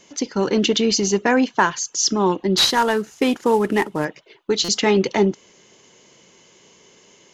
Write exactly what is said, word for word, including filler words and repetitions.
article introduces a very fast, small and shallow feed-forward network which is trained end